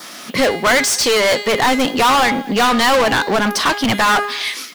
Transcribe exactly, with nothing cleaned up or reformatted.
put words to it, but I think y'all are y'all know what I, what I'm talking about.